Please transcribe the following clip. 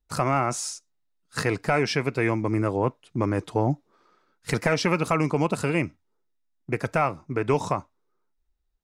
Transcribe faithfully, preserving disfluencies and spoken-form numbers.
חמאס, חלקה יושבת היום במנהרות, במטרו, חלקה יושבת בכלל במקומות אחרים, בקטר, בדוחה,